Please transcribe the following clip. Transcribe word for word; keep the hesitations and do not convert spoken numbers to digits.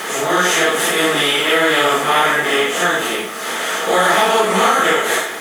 worshipped in the area of modern-day Turkey? Or how about Marduk,